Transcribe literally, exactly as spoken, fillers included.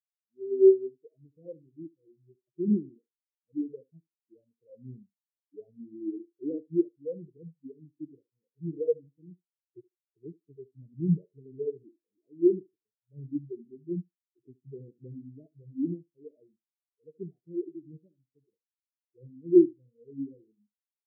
وبتبقى مشاعر نظيفه وبتكون طريقه شخص يعني في العموم. يعني هي في افلام بجد يعني فكره فيلم الرعب مثلا بص كنت مجنون بافلام الرعب الاول كان جدا جدا وكنت بميلها الحقيقه قوي، ولكن بعد كده لقيت مثلا الفكره يعني نزلت الجمهوريه